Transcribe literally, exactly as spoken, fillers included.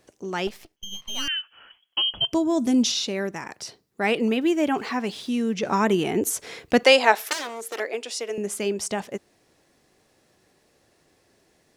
life. People will then share that, right? And maybe they don't have a huge audience, but they have friends that are interested in the same stuff.